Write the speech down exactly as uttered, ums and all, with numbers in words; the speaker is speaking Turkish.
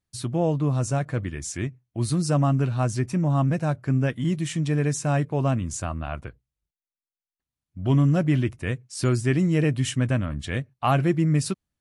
mensubu olduğu Hazar kabilesi, uzun zamandır Hazreti Muhammed hakkında iyi düşüncelere sahip olan insanlardı. Bununla birlikte, sözlerin yere düşmeden önce, Arve bin Mesud